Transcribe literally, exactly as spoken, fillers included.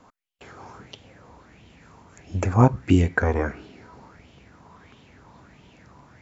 два пекаря